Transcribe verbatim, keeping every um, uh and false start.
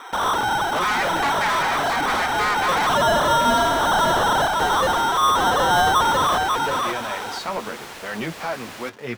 Celebrated their new patent with a